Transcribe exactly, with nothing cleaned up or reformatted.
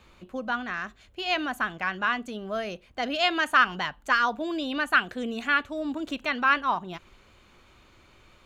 พูดบ้างนะพี่เอ็มมาสั่งการบ้านจริงเว้ยแต่พี่เอ็มมาสั่งแบบจะเอาพรุ่งนี้มาสั่งคืนนี้ห้าทุ่มเพิ่งคิดการบ้านออกเนี่ย